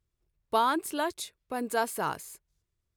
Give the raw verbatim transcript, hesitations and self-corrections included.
پانٛژھ لچھ پنژاہ ساس۔